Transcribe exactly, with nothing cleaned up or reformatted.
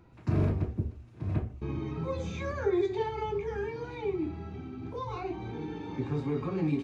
Well, sure, he's down on Drury Lane. Why? Because we're gonna need